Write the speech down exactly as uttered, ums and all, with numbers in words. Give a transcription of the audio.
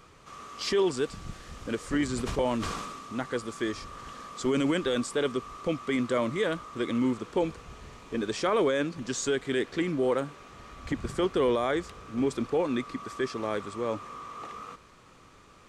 chills it and it freezes the pond, knackers the fish. So in the winter, instead of the pump being down here, they can move the pump into the shallow end and just circulate clean water, keep the filter alive, and most importantly, keep the fish alive as well.